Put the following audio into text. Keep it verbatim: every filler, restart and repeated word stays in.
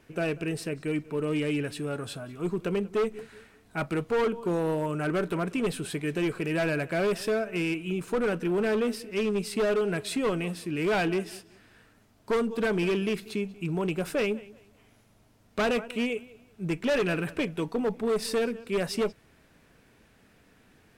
de prensa que hoy por hoy hay en la ciudad de Rosario. Hoy justamente a Propol con Alberto Martínez, su secretario general a la cabeza, eh, y fueron a tribunales e iniciaron acciones legales contra Miguel Lifchit y Mónica Fein para que declaren al respecto. ¿Cómo puede ser que hacía